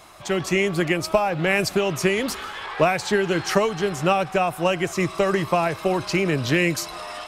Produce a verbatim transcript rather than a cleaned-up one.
Teams against five Mansfield teams. Last year, the Trojans knocked off Legacy thirty-five fourteen in Jinx.